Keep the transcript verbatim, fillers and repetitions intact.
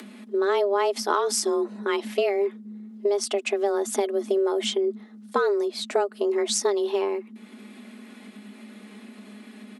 My wife's also, I fear, Mister Travilla said with emotion, fondly stroking her sunny hair.